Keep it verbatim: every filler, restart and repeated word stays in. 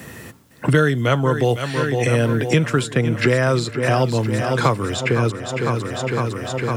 very memorable, very memorable and interesting jazz, jazz album jazz, covers, jazz, jazz, jazz, jazz, jazz, jazz.